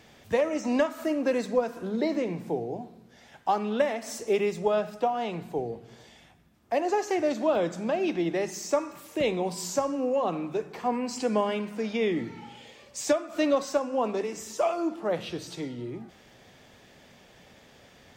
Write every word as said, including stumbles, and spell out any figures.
There is nothing that is worth living for unless it is worth dying for. And as I say those words, maybe there's something or someone that comes to mind for you. Something or someone that is so precious to you